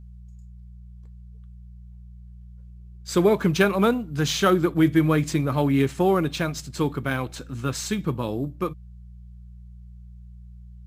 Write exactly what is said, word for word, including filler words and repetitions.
So welcome, gentlemen, the show that we've been waiting the whole year for, and a chance to talk about the Super Bowl. But